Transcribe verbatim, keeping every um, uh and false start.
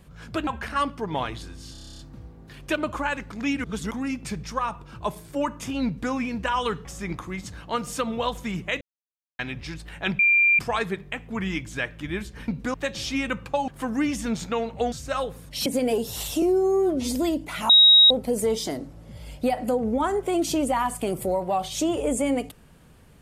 but no compromises. Democratic leaders agreed to drop a fourteen billion dollars increase on some wealthy hedge managers and private equity executives, bill that she had opposed for reasons known only to herself. She's in a hugely powerful position, yet the one thing she's asking for while she is in the